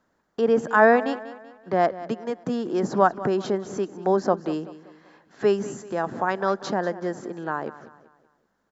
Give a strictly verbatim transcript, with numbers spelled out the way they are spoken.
It is ironic that dignity is what patients seek most of they face their final challenges in life.